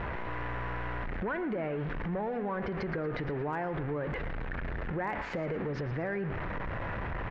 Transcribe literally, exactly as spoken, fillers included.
One day, Mole wanted to go to the Wild Wood. Rat said it was a very